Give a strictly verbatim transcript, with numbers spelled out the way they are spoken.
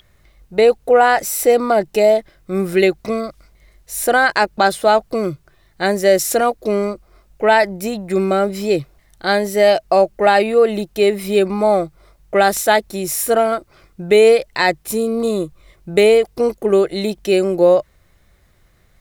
Bekula semakɛ nvlekun sran akpasuakun anzɛ srankun kula di djuma vie anzɛ ɔkula yo like vie mɔ kula saki sran be atini be kunklo like ngɔ.